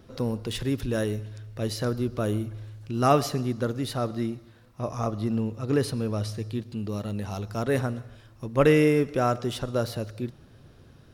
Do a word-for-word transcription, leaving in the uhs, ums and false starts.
ਤੋਂ ਤਸ਼ਰੀਫ ਲਿਆਏ ਭਾਈ ਸਾਹਿਬ ਜੀ ਭਾਈ ਲਾਭ ਸਿੰਘ ਜੀ ਦਰਦੀ ਸਾਹਿਬ ਜੀ ਆਪ ਜੀ ਨੂੰ ਅਗਲੇ ਸਮੇਂ ਵਾਸਤੇ ਕੀਰਤਨ ਦੁਆਰਾ ਨਿਹਾਲ ਕਰ ਰਹੇ ਹਨ। ਬੜੇ ਪਿਆਰ ਅਤੇ ਸ਼ਰਧਾ ਸਹਿਤ ਕੀਰਤਨ